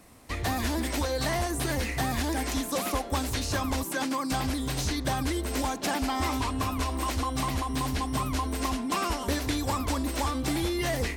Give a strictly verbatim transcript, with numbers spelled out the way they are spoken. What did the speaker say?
Nikueleze tatizo so kuanzisha mahusiano na mi, shida ni kuachana. Baby wangu nikwambie